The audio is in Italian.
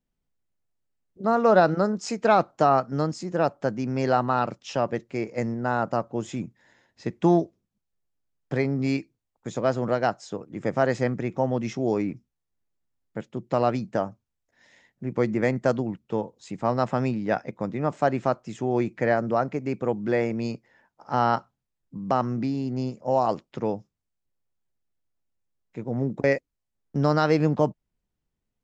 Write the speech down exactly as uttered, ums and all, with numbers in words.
No, allora non si tratta, non si tratta di mela marcia perché è nata così. Se tu prendi, in questo caso un ragazzo, gli fai fare sempre i comodi suoi per tutta la vita, lui poi diventa adulto, si fa una famiglia e continua a fare i fatti suoi, creando anche dei problemi a bambini o altro, che comunque non avevi un compito.